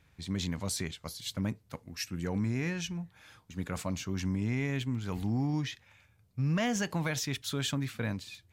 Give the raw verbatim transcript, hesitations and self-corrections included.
Mas imagina, vocês, vocês também estão, o estúdio é o mesmo, os microfones são os mesmos, a luz, mas a conversa e as pessoas são diferentes.